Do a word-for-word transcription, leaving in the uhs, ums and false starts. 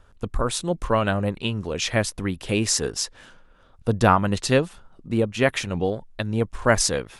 The personal pronoun in English has three cases: the dominative, the objectionable, and the oppressive.